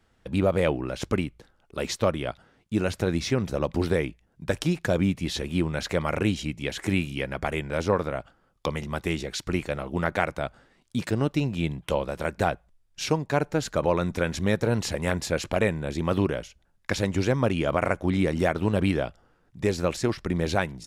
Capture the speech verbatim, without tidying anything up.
Viva veu, l'esperit, la història i les tradicions de l'Opus Dei, d'aquí que eviti seguir un esquema rígid i escrigui en aparent desordre, com ell mateix explica en alguna carta, i que no tinguin to de tractat. Són cartes que volen transmetre ensenyances perennes i madures, que Sant Josep Maria va recollir al llarg d'una vida, des dels seus primers anys